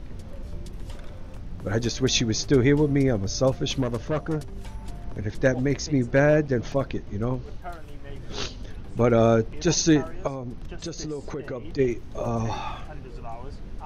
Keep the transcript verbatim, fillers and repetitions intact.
But I just wish she was still here with me. I'm a selfish motherfucker. And if that makes me bad, then fuck it, you know? But uh, just a, um, just a little quick update. Uh,